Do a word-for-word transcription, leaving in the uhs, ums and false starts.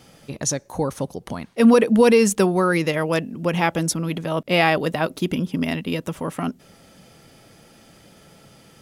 as a core focal point. And what what is the worry there? What what happens when we develop A I without keeping humanity at the forefront?